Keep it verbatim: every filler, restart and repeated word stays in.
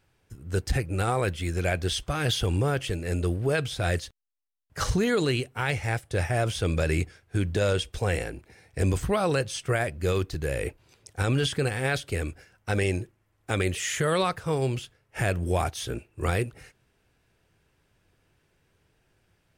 the technology that I despise so much and, and the websites, clearly I have to have somebody who does plan. And before I let Strack go today, I'm just going to ask him, I mean, I mean, Sherlock Holmes had Watson, right?